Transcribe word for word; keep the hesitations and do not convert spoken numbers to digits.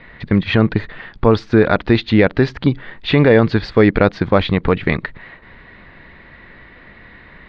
siedemdziesiątych polscy artyści i artystki sięgający w swojej pracy właśnie po dźwięk.